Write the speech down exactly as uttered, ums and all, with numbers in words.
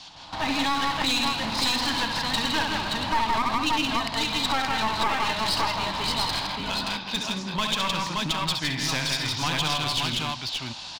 You know, the, the, the diseases that do the, do the work, we can they describe it on Friday, on Friday at least. Listen, my job is not to be incensed, my job is to